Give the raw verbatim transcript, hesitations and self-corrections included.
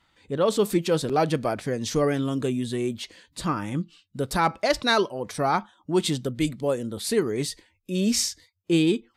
It also features a larger battery ensuring longer usage time. The Tab S nine Ultra, which is the big boy in the series, is a